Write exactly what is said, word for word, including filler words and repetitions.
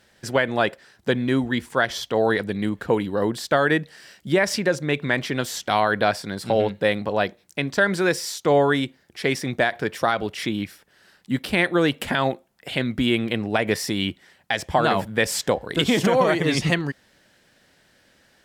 is when like the new refreshed story of the new Cody Rhodes started. Yes, he does make mention of Stardust and his whole mm-hmm. thing, but like in terms of this story chasing back to the Tribal Chief, you can't really count him being in Legacy as part no. of this story. The story is I mean? him. Re-